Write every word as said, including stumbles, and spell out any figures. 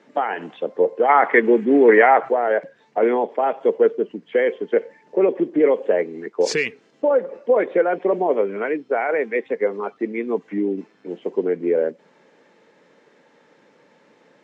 pancia proprio, ah che goduria, ah qua abbiamo fatto questo successo, cioè quello più pirotecnico. Sì. Poi, poi c'è l'altro modo di analizzare invece che è un attimino più, non so come dire,